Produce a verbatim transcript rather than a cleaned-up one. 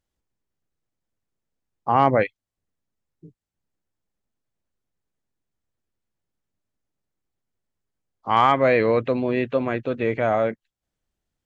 हाँ भाई। हाँ भाई, वो तो मूवी तो मैं तो देखा।